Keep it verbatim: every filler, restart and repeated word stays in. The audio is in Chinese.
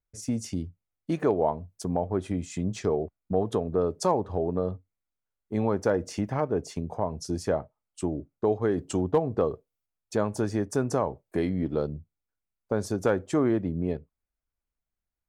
稀奇，一个王怎么会去寻求某种的兆头呢？因为在其他的情况之下，主都会主动的将这些征兆给予人，但是在旧约里面，